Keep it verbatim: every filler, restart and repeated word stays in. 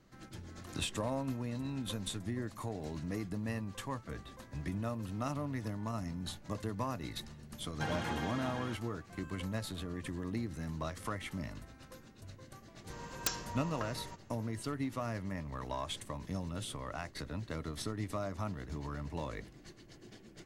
The strong winds and severe cold made the men torpid and benumbed not only their minds, but their bodies, so that after one hour's work, it was necessary to relieve them by fresh men. Nonetheless, only thirty-five men were lost from illness or accident out of thirty-five hundred who were employed.